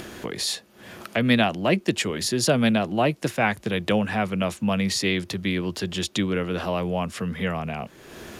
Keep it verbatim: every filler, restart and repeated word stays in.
choice. I may not like the choices. I may not like the fact that I don't have enough money saved to be able to just do whatever the hell I want from here on out.